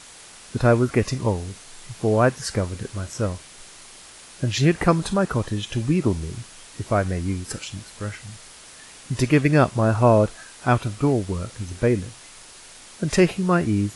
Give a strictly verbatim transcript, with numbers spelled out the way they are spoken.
that I was getting old before I discovered it myself, and she had come to my cottage to wheedle me, if I may use such an expression, into giving up my hard out-of-door work as a bailiff, and taking my ease